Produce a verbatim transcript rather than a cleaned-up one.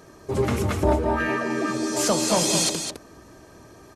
So funky.